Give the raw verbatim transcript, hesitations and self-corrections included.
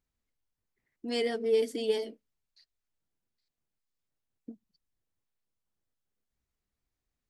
मेरा भी ऐसे ही है।